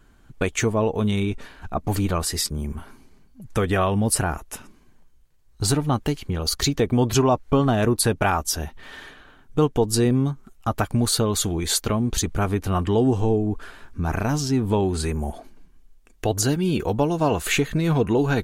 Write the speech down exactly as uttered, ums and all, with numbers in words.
Pečoval o něj a povídal si s ním. To dělal moc rád. Zrovna teď měl skřítek modřula plné ruce práce. Byl podzim a tak musel svůj strom připravit na dlouhou, mrazivou zimu. Pod zemí obaloval všechny jeho dlouhé